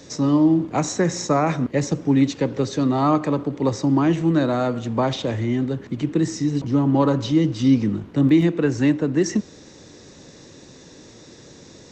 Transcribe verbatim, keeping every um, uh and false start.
acessar essa política habitacional aquela população mais vulnerável, de baixa renda e que precisa de uma moradia digna. Também representa desse